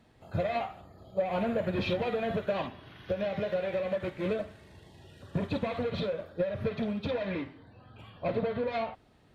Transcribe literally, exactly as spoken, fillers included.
खरा आनंद म्हणजे शोभा देण्याचं काम त्यांनी आपल्या कार्यकालामध्ये केलं. पुढची पाच वर्ष या रस्त्याची उंची वाढली, आजूबाजूला